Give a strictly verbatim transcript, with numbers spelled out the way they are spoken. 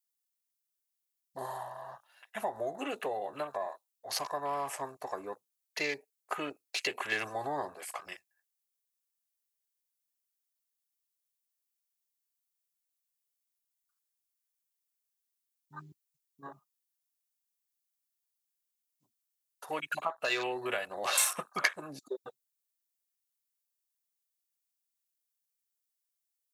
ああ、やっぱ潜ると、なんか、お魚さんとか寄ってく来てくれるものなんですかね？うん、うん。通りかかったよぐらいの感じで。